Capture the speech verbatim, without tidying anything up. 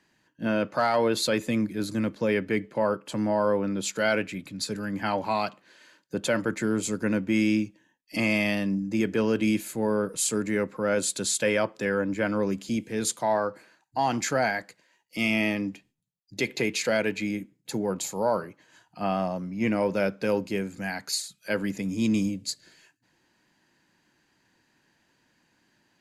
uh, prowess, I think, is going to play a big part tomorrow in the strategy, considering how hot the temperatures are going to be and the ability for Sergio Perez to stay up there and generally keep his car on track and dictate strategy towards Ferrari. Um, you know that they'll give Max everything he needs.